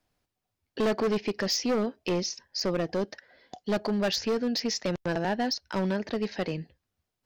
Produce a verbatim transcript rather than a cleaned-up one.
La codificació és, sobretot, la conversió d'un sistema de dades a un altre diferent.